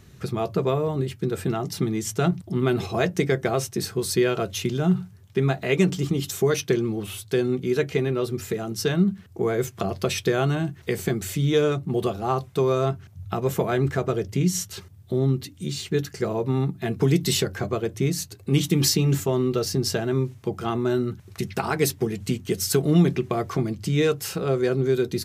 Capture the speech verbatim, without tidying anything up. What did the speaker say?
Chris Matterbauer und ich bin der Finanzminister. Und mein heutiger Gast ist José Arachilla, den man eigentlich nicht vorstellen muss, denn jeder kennt ihn aus dem Fernsehen, O R F Pratersterne, F M vier, Moderator, aber vor allem Kabarettist. Und ich würde glauben, ein politischer Kabarettist, nicht im Sinn von, dass in seinen Programmen die Tagespolitik jetzt so unmittelbar kommentiert werden würde,